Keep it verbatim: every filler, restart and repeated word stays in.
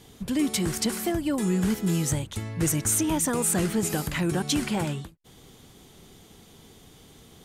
Bluetooth to fill your room with music. Visit c s l sofas dot co dot u k.